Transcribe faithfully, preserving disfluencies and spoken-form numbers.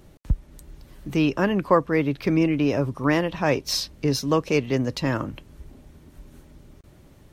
The unincorporated community of Granite Heights is located in the town.